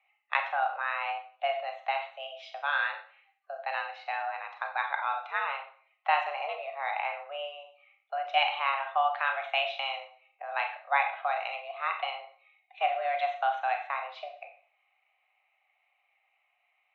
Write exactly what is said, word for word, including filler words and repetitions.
I told my business bestie, Siobhan, who's been on the show, and I talk about her all the time, that I was going to interview her, and we legit had a whole conversation, you know, like right before the interview happened, because we were just both so excited. She was like,